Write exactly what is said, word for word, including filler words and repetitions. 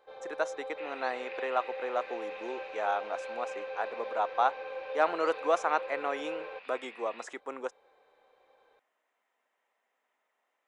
cerita sedikit mengenai perilaku-perilaku ibu. Ya nggak semua sih, ada beberapa yang menurut gue sangat annoying bagi gue, meskipun gue